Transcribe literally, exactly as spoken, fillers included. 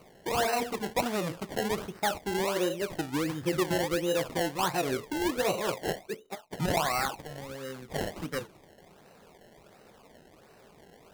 ecco che qua non si prende sti cazzi loro invece di che devono venire a salvare.